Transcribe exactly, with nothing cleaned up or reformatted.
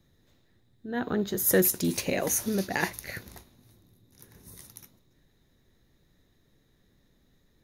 And that one just says details on the back.